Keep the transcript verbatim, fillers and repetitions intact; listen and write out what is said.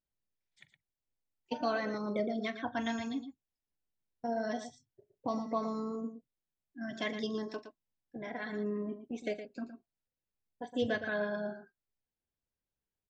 Tapi kalau emang udah banyak apa namanya eh, pom-pom eh, charging untuk kendaraan listrik itu pasti bakal